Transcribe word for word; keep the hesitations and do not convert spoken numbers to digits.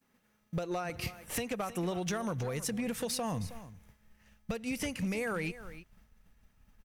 But like, think about the Little Drummer Boy. It's a beautiful song. But do you think Mary